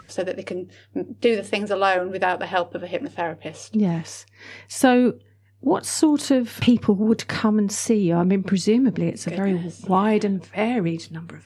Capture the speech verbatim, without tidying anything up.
so that they can do the things alone without the help of a hypnotherapist. Yes. So what sort of people would come and see you? I mean, presumably it's a Goodness. very wide and varied number of